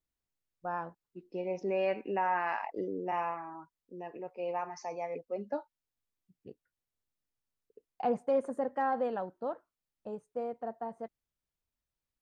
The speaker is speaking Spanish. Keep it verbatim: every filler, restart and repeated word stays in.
Wow. ¿Y quieres leer la, la- la- lo que va más allá del cuento? Este es acerca del autor. Este trata acerca